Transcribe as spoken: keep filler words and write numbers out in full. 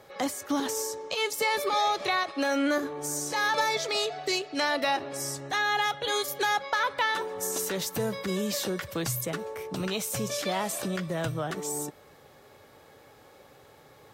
S-класс. И все смотрят на нас. Давай жми ты на газ. Тороплюсь на показ. Все, что пишут, пустяк. Мне сейчас не до вас.